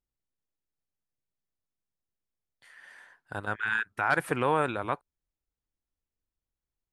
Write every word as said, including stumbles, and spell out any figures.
انا ما انت عارف اللي هو العلاقه.